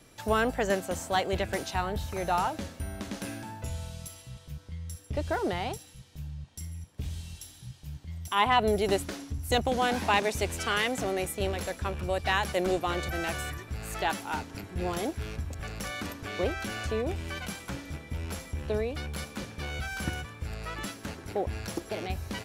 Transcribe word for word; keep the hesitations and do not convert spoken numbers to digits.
One presents a slightly different challenge to your dog. Good girl, May. I have them do this simple one five or six times, and when they seem like they're comfortable with that, then move on to the next step up. One, wait, two, three, four. Get it, May.